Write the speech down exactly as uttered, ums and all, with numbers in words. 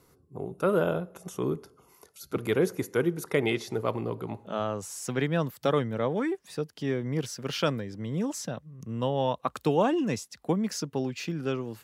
Ну, да-да, танцуют. Супергеройские истории бесконечны во многом. А со времен Второй мировой все-таки мир совершенно изменился, но актуальность комиксы получили даже в